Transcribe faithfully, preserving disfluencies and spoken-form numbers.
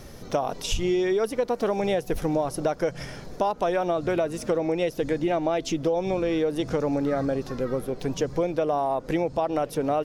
Și eu zic că toată România este frumoasă. Dacă Papa Ioan al doilea a zis că România este grădina Maicii Domnului, eu zic că România merită de văzut, începând de la primul parc național.